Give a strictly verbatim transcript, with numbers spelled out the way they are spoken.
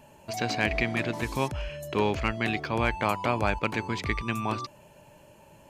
Side के mirror देखो तो फ्रंट में लिखा हुआ है टाटा। वाइपर देखो इसके कितने मस्त